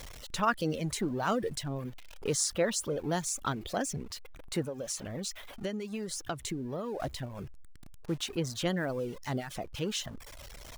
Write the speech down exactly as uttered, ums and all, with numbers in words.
Talking in too loud a tone is scarcely less unpleasant to the listeners than the use of too low a tone, which is generally an affectation.